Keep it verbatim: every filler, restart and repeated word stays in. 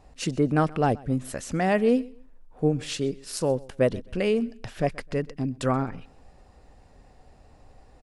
She did not like Princess Mary, whom she thought very plain, affected and dry.